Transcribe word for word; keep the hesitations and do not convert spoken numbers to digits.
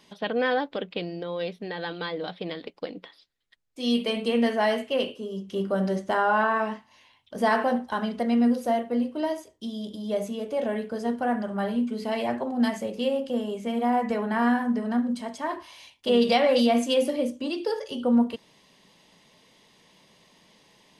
pasar nada porque no es nada malo a final de cuentas. Sí, te entiendo, sabes que, que, que cuando estaba, o sea, cuan- a mí también me gusta ver películas y, y así de terror y cosas paranormales, incluso había como una serie que esa era de una, de una muchacha que ella veía así esos espíritus y como que